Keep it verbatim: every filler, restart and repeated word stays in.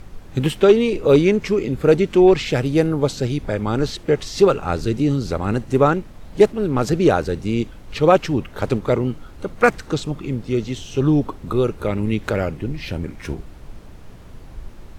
ہندوستٲنی ٲییٖن چھُ انفرٲدی طور شہرین و صحیح پیمانس پٮ۪ٹھ سول آزٲدی ہٕنٛز ضمانت دِوان، یتھ منٛز مذہبی آزٲدی، چھُوا چھوٗت ختم کرُن تہٕ پرٛٮ۪تھ قٕسمُک امتیٲزی سلوٗک غٲر قونوٗنی قرار دِیُن شٲمِل چھُ۔